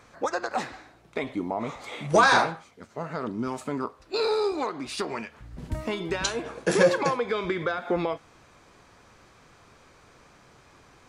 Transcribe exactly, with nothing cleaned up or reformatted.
What? Thank you, Mommy. Wow. Hey, Daddy, if I had a middle finger, ooh, I'd be showing it. Hey, Daddy, when's Mommy gonna be back with my